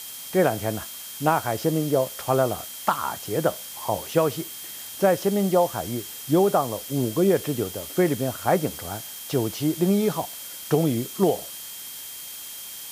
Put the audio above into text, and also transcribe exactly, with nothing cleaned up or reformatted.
这两天呢，南海鲜明礁传来了大捷的好消息，在鲜明礁海域游荡了五个月之久的菲律宾海警船九七零一号终于落